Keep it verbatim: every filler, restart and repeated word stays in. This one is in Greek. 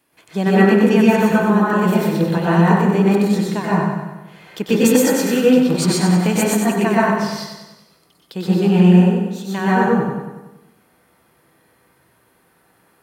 Για να μην την διαδρομάτη έφυγε παλάτι την ενεργικά και πήγε στα τσιλίκια που εισανατέστα στα δικά της και έγινε λέει χιναρού.